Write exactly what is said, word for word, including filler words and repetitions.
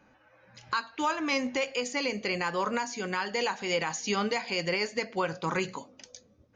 Actualmente es el entrenador nacional de la Federación de Ajedrez de Puerto Rico.